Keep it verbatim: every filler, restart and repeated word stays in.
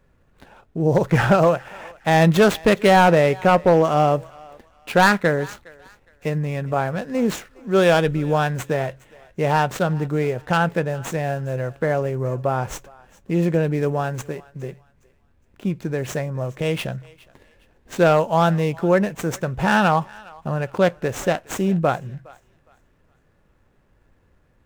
we'll go and just pick out a couple of trackers in the environment. And these really ought to be ones that you have some degree of confidence in, that are fairly robust. These are going to be the ones that, that keep to their same location. So on the coordinate system panel, I'm going to click the Set Seed button.